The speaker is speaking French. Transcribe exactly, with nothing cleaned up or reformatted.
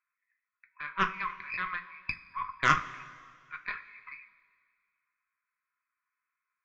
variante germanique Burkhardt, paternité.